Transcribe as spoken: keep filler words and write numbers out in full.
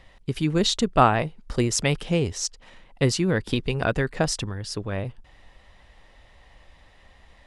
If you wish to buy, please make haste, as you are keeping other customers away.